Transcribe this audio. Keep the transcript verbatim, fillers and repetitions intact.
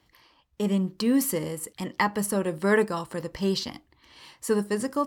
It induces an episode of vertigo for the patient. So the physical